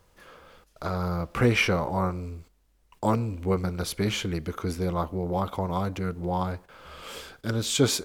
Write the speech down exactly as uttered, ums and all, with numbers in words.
uh, pressure on on women, especially because they're like, well, why can't I do it? Why? And it's just